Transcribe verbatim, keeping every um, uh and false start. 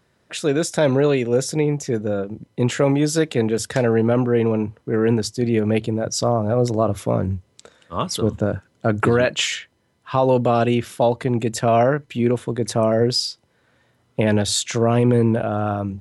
Actually, this time really listening to the intro music and just kind of remembering when we were in the studio making that song. That was a lot of fun. Awesome. With a, a Gretsch hollow body Falcon guitar, beautiful guitars, and a Strymon um,